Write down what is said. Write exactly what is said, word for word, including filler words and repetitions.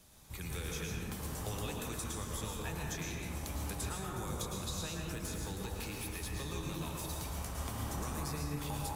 Conversion, or liquid to absorb energy, the tower works on the same principle that keeps this balloon aloft. Rising hot